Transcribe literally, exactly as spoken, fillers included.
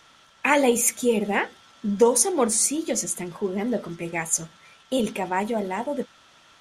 A la izquierda, dos amorcillos están jugando con Pegaso, el caballo alado de